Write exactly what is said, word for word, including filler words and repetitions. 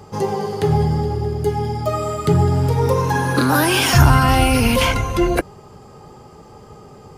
My heart